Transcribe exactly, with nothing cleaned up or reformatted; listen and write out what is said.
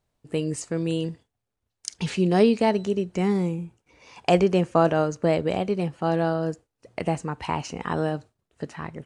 things for me. If you know you got to get it done, editing photos, but, but editing photos, that's my passion. I love photography.